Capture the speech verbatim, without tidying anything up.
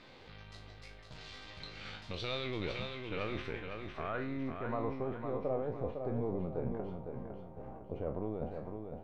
No será del gobierno, será de usted. Ay, qué malo sois, que otra vez os tengo que meter en casa. O sea, Prudence.